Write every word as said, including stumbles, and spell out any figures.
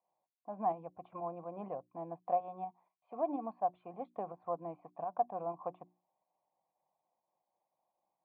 Знаю я, почему у него нелетное настроение. Сегодня ему сообщили, что его сводная сестра, которую он хочет